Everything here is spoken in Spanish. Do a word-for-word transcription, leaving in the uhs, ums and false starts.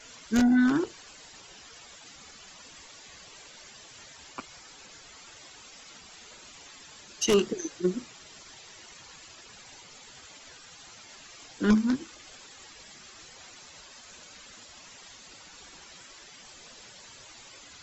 Ujú. Sí, claro. Ujú.